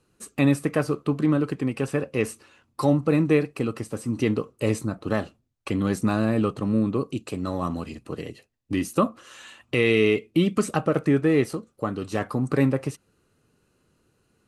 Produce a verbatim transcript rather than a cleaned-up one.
En este caso, tú primero lo que tienes que hacer es comprender que lo que estás sintiendo es natural, que no es nada del otro mundo y que no va a morir por ello. ¿Listo? Eh, y pues a partir de eso, cuando ya comprenda que